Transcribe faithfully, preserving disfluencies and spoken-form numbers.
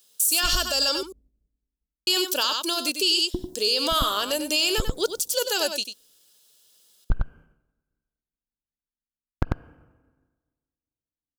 अस्याः दलं प्राप्नोदिति प्रेमा आनन्देन उत्प्लुतवती।